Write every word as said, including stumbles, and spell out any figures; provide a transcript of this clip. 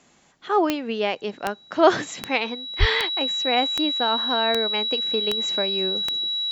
how would you react if a close friend express his or her romantic feelings for you